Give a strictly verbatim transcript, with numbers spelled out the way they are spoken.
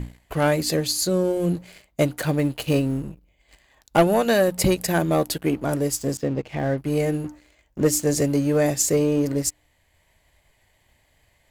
Christ, our soon and coming King. I want to take time out to greet my listeners in the Caribbean, listeners in the U S A, listeners